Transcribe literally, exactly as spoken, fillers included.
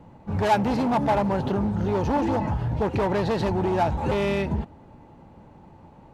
Grandísima para nuestro río sucio porque ofrece seguridad. Eh,